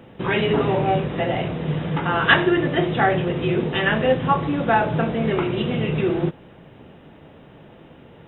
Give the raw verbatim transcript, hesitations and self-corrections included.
Ready to go home today. Uh, I'm doing the discharge with you, and I'm going to talk to you about something that we need you to do